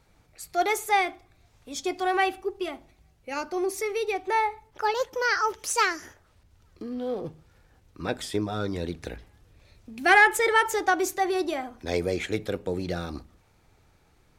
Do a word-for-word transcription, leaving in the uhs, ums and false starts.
sto deset. Ještě to nemají v kupě. Já to musím vidět, ne? Kolik má obsah? No, maximálně litr. dvanáct dvacet, abyste věděl. Nejvejš litr, povídám.